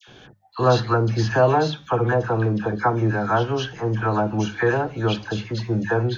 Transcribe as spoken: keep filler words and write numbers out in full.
Les lenticel·les permeten l'intercanvi de gasos entre l'atmosfera i els teixits interns